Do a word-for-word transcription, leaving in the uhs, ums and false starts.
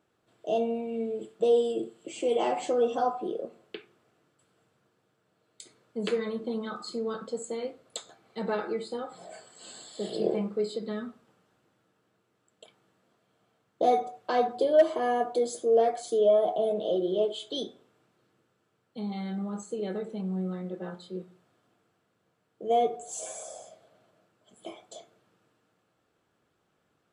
and they should actually help you. Is there anything else you want to say about yourself that you think we should know? That I do have dyslexia and A D H D. And what's the other thing we learned about you? That's... What's that?